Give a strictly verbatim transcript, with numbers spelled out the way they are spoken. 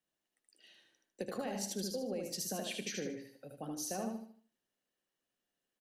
The quest was always to search for truth of oneself